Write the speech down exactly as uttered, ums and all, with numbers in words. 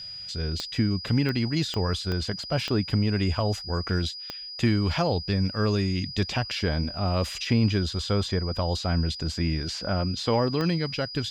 to community resources, especially community health workers, to help in early detection of changes associated with Alzheimer's disease. Um, so our learning objectives